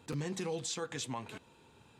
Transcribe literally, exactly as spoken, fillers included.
Demented old circus monkey.